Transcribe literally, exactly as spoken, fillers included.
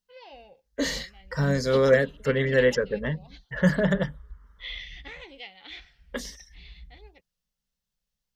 感情で取り乱れちゃってね。ああみたいな。なんか